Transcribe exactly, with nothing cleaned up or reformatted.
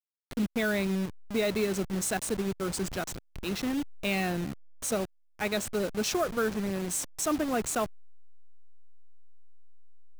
comparing the ideas of necessity versus justification. And so I guess the, the short version is something like self